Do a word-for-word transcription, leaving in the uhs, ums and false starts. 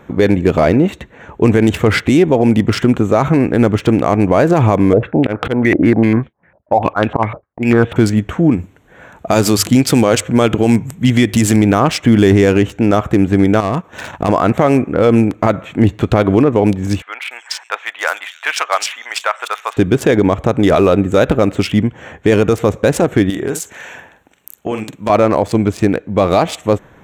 werden die gereinigt. Und wenn ich verstehe, warum die bestimmte Sachen in einer bestimmten Art und Weise haben möchten, dann können wir eben auch einfach Dinge für sie tun. Also es ging zum Beispiel mal darum, wie wir die Seminarstühle herrichten nach dem Seminar. Am Anfang ähm, hat mich total gewundert, warum die sich wünschen, dass wir die an die Tische ranschieben. Ich dachte, das, was wir bisher gemacht hatten, die alle an die Seite ranzuschieben, wäre das, was besser für die ist. Und war dann auch so ein bisschen überrascht, was